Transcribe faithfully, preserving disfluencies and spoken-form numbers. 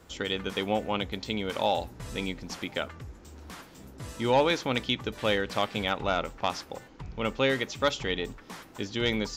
frustrated that they won't want to continue at all, then you can speak up. You always want to keep the player talking out loud if possible. When a player gets frustrated, is doing this